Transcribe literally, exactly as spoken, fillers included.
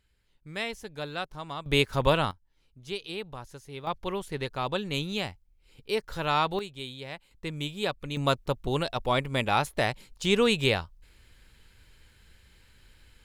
में इस गल्ला थमां बेखबर आं जे एह् बस्स सेवा भरोसे दे काबल नेईं ऐ। एह् खराब होई गेई ऐ ते मिगी अपनी म्हत्तवपूर्ण ऐपोआइंटमैंट आस्तै चिर होई गेआ!